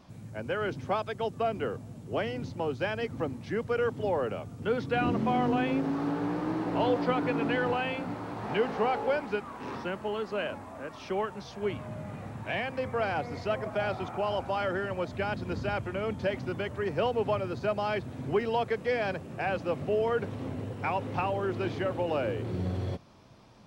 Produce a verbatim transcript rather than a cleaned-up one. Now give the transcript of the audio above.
And there is Tropical Thunder, Wayne Smozanik from Jupiter, Florida. Noose down the far lane, old truck in the near lane. New truck wins it. Simple as that. That's short and sweet. Andy Brass, the second fastest qualifier here in Wisconsin this afternoon, takes the victory. He'll move on to the semis. We look again as the Ford outpowers the Chevrolet.